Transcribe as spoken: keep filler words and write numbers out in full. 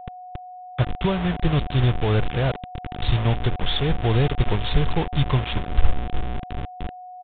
Actualmente no tiene poder real, sino que posee poder de consejo y consulta.